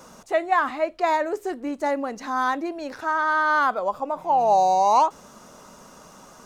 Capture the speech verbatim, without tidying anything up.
ฉันอยากให้แกรู้สึกดีใจเหมือนฉันที่มีค่าแบบว่าเขามาขอ